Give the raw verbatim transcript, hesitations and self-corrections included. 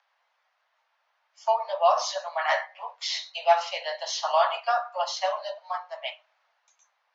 Fou llavors anomenat dux i va fer de Tessalònica la seu de comandament.